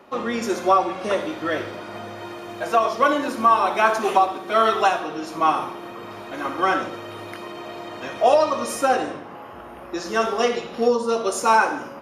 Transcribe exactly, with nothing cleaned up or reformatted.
The reasons why we can't be great. As I was running this mile, I got to about the third lap of this mile, and I'm running. And all of a sudden, this young lady pulls up beside me.